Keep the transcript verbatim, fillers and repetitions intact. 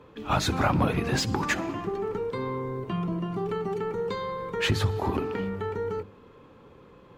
asupra mării de zbuciumi și s-o culmi.